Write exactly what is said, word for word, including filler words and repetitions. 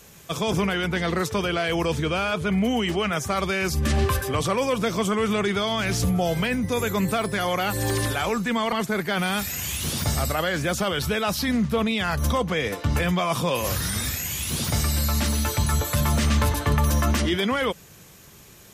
Zona y venta en el resto de la Eurociudad. Muy buenas tardes. Los saludos de José Luis Lorido. Es momento de contarte ahora la última hora más cercana a través, ya sabes, de la sintonía COPE en Badajoz. Y de nuevo